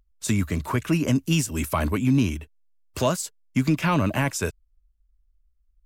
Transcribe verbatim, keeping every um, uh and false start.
so you can quickly and easily find what you need. Plus, you can count on Access.